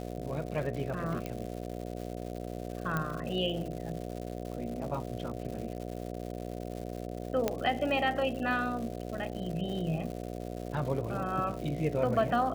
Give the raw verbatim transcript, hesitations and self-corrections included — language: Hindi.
वो है प्रगति का हाँ, प्रतीक है। हाँ यही है सर। कोई नहीं, अब आप पूछो आपकी बारी। तो वैसे मेरा तो इतना थोड़ा इजी ही है। हाँ बोलो बोलो। इजी है तो, तो बताओ